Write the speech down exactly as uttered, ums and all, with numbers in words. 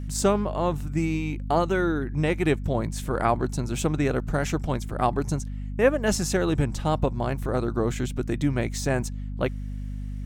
some of the other negative points for Albertsons, or some of the other pressure points for Albertsons, they haven't necessarily been top of mind for other grocers, but they do make sense. Like,